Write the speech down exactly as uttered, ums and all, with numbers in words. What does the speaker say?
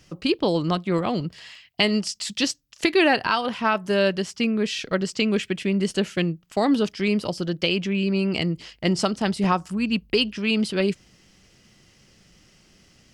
people, not your own. And to just figure that out, have the distinguish or distinguish between these different forms of dreams, also the daydreaming, and and sometimes you have really big dreams where you